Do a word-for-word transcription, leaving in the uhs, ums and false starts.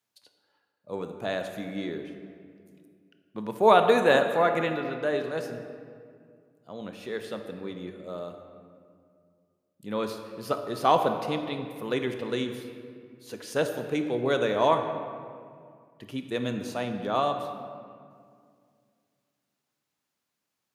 over the past few years. But before I do that, before I get into today's lesson, I want to share something with you. Uh, you know, it's, it's, it's often tempting for leaders to leave successful people where they are, to keep them in the same jobs.